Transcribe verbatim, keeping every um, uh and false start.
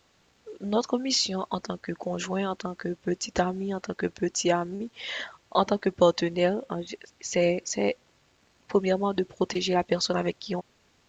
notre mission en tant que conjoint, en tant que petit ami, en tant que petit ami, en tant que partenaire, c'est, c'est premièrement de protéger la personne avec qui on